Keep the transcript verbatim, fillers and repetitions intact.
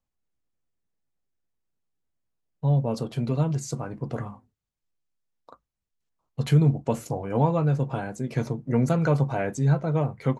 어, 맞아. 듄도 사람들 진짜 많이 보더라. 어, 듄은 못 봤어. 영화관에서 봐야지. 계속 용산 가서 봐야지 하다가 결국